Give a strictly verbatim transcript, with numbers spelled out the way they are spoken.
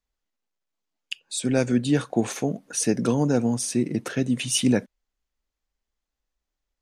Cela veut dire qu'au fond, cette grande avancée est très difficile à